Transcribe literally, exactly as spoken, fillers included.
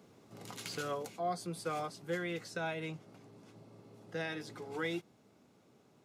So awesome sauce, very exciting. That is great.